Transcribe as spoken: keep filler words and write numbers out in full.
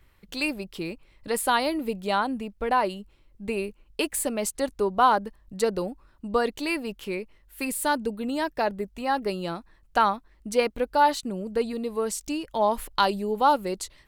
Berkeley ਵਿਖੇ ਰਸਾਇਣ ਵਿਗਿਆਨ ਦੀ ਪੜ੍ਹਾਈ ਦੇ ਇੱਕ ਸਮੈਸਟਰ ਤੋਂ ਬਾਅਦ ਜਦੋਂ ਬਰਕਲੇ ਵਿਖੇ ਫ਼ੀਸਾਂ ਦੁੱਗਣੀਆਂ ਕਰ ਦਿੱਤੀਆਂ ਗਈਆਂ ਤਾਂ ਜੈਪ੍ਰਕਾਸ਼ ਨੂੰ ਦ ਯੂਨੀਵਰਸਿਟੀ ਆਫ਼ ਆਇਓਵਾ ਵਿੱਚ